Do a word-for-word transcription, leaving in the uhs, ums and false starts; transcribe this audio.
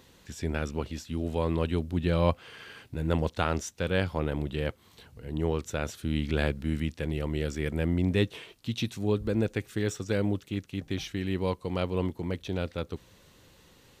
színházban, hisz jóval nagyobb ugye a, nem a tánctere, hanem ugye nyolcszáz főig lehet bővíteni, ami azért nem mindegy. Kicsit volt bennetek félsz az elmúlt két-két és fél év alkalmával, amikor megcsináltátok?